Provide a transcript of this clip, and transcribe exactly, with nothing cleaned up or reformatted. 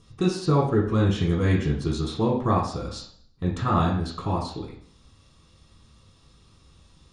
This self-replenishing of agents is a slow process, and time is costly.